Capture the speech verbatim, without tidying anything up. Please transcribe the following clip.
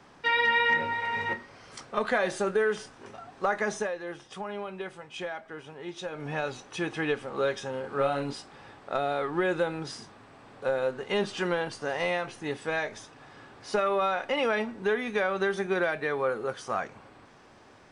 Okay, so there's, like I say, there's twenty-one different chapters, and each of them has two or three different licks, and it runs uh, rhythms, uh, the instruments, the amps, the effects. So uh, anyway, there you go. There's a good idea what it looks like.